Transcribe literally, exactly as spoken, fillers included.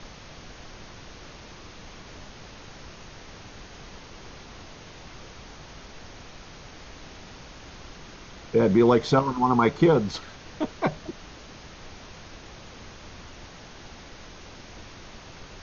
Yeah, it'd be like selling one of my kids.